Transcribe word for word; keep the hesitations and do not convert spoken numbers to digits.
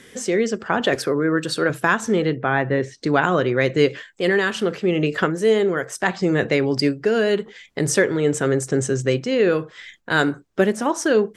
a series of projects where we were just sort of fascinated by this duality, right? The, the international community comes in, we're expecting that they will do good, and certainly in some instances they do. Um, but it's also